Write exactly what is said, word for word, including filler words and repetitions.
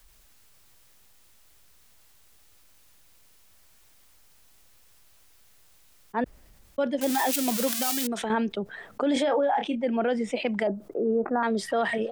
برضه فيلم ألف مبروك ده عمري ما فهمته. كل شوية أقول أكيد المرة دي صحي بجد، يطلع مش صاحي.